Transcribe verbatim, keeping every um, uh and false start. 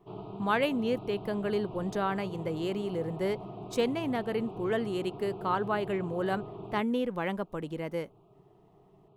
மழை நீர்த்தேக்கங்களில் ஒன்றான இந்த ஏரியிலிருந்து சென்னை நகரின் புழல் ஏரிக்கு கால்வாய்கள் மூலம் தண்ணீர் வழங்கப்படுகிறது.